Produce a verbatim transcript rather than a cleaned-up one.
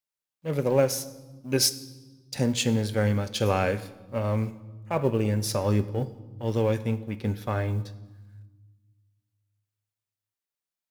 Nevertheless, this tension is very much alive, um, probably insoluble, although I think we can find